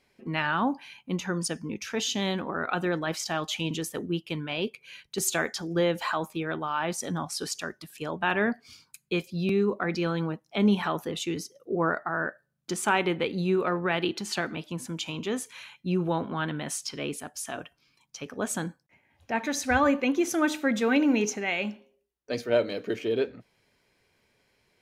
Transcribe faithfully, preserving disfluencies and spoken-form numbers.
now in terms of nutrition or other lifestyle changes that we can make to start to live healthier lives and also start to feel better. If you are dealing with any health issues or are decided that you are ready to start making some changes, you won't want to miss today's episode. Take a listen. Doctor Cirelli, thank you so much for joining me today. Thanks for having me. I appreciate it.